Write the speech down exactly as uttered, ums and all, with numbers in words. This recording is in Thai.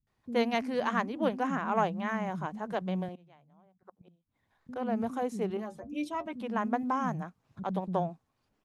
อืแต่ยังไงคืออาหารญี่ปุ่นก็หาอร่อยง่ายอะค่ะถ้าเกิดไปเมืองใหญ่ๆเนาะอย่างตรงนี้ก็เลยไม่ค่อยซีเรียสแต่พี่ชอบไปกินร้านบ้านๆนะเอาตรง